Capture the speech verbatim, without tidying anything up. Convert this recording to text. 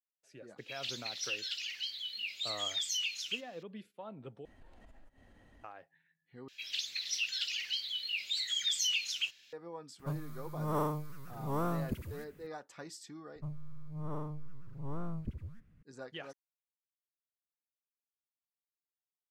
Yes, yeah. The Cavs are not great. Uh, but yeah, it'll be fun. The boy. Hi. Here we. Everyone's ready to go by then. Um, they, had, they, they got Tice too, right? Is that yeah. correct?